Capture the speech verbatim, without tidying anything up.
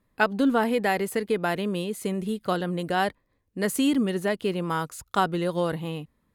عبدالواحد آریسر کے بارے میں سندھی کالم نگار نصیر مرزا کے ریمارکس قابل غور ہیں ۔